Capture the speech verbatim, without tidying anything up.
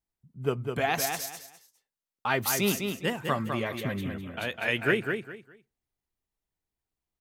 the, the best, best I've seen, I've seen yeah, from, from the X-Men universe. I, I agree. I agree.